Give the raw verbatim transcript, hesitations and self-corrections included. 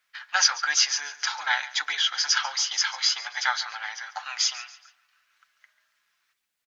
那首歌其实后来就被说是抄袭，抄袭那个叫什么来着，空心。